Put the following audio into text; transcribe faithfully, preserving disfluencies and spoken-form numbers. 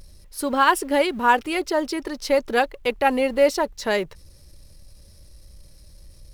सुभाष घई भारतीय चलचित्र क्षेत्रक एकटा निर्देशक छथि।